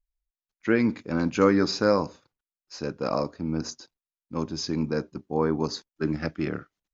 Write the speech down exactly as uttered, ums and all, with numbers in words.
"Drink and enjoy yourself," said the alchemist, noticing that the boy was feeling happier.